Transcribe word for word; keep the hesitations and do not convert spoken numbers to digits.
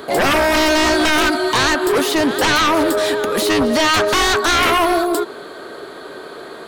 All alone, I push it down, push it down.